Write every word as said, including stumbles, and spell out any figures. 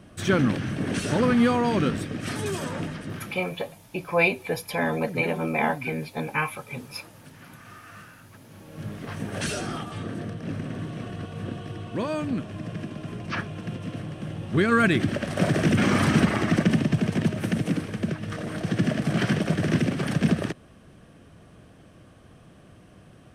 General, following your orders. Came to equate this term with Native Americans and Africans. Run! We are ready.